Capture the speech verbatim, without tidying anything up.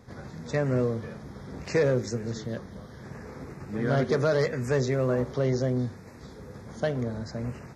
general curves of the ship. Like a very visually pleasing thing, I think.